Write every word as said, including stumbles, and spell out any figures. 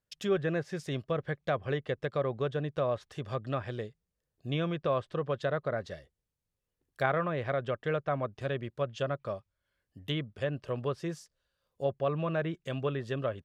ଅଷ୍ଟିଓଜେନେସିସ୍ imperfecta ଭଳି କେତେକ ରୋଗଜନିତ ଅସ୍ଥି ଭଗ୍ନ ହେଲେ ନିୟମିତ ଅସ୍ତ୍ରୋପଚାର କରାଯାଏ, କାରଣ ଏହାର ଜଟିଳତା ମଧ୍ୟରେ ବିପଜ୍ଜନକ ଡିପ୍ ଭେନ୍ ଥ୍ରୋମ୍ବୋସିସ୍ ଓ ପଲ୍‌ମୋନାରି ଏମ୍ବୋଲିଜ୍ମ ରହିଥାଏ ।